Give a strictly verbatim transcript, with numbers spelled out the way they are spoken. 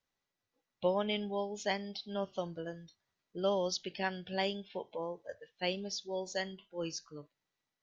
Born in Wallsend, Northumberland, Laws began playing football at the famous Wallsend Boys Club.